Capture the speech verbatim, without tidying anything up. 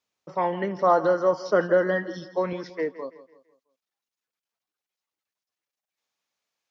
The founding fathers of Sunderland Echo newspaper.